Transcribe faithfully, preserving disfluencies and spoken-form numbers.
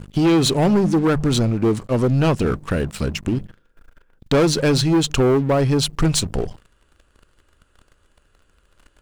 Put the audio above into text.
"He is only the representative of another," cried Fledgeby. "Does as he is told by his principal."